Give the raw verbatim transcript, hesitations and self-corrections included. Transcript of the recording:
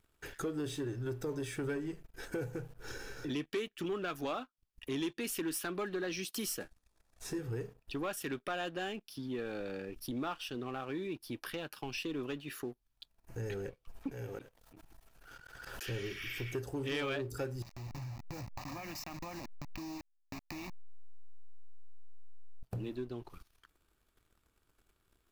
Comme le, le temps des chevaliers. L'épée, tout le monde la voit, et l'épée, c'est le symbole de la justice. C'est vrai. Tu vois, c'est le paladin qui, euh, qui marche dans la rue et qui est prêt à trancher le vrai du faux. Eh ouais, eh ouais. Eh, il faut peut-être trouver ouais. une tradition. Tu vois le symbole de l'épée. On est dedans, quoi.